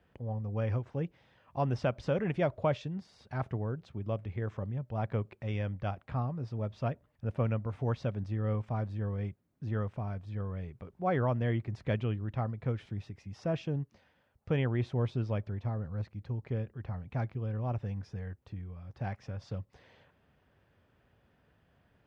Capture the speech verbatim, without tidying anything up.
along the way, hopefully, on this episode. And if you have questions afterwards, we'd love to hear from you. black oak a m dot com is the website, and the phone number four seven zero, five zero eight, zero five zero eight. But while you're on there, you can schedule your Retirement Coach three sixty session. Plenty of resources like the Retirement Rescue Toolkit, Retirement Calculator, a lot of things there to, uh, to access. So